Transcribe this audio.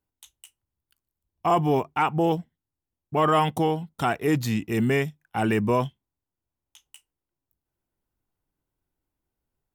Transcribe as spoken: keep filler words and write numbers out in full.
Ọ bụ akpụ kpọrọ nkụ ka e ji eme alịbọ.